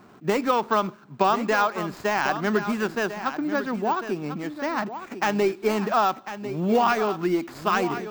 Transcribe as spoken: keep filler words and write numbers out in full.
They go from bummed go out from and sad. Remember, Jesus says, sad. how come Remember, you guys are Jesus walking says, and you're sad? And they end up wildly excited.